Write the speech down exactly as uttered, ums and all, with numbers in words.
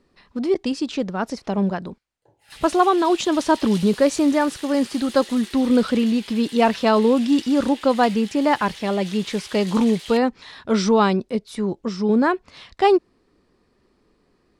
в две тысячи двадцать втором году. По словам научного сотрудника Синьцзянского института культурных реликвий и археологии и руководителя археологической группы Жуань Цю Жуна,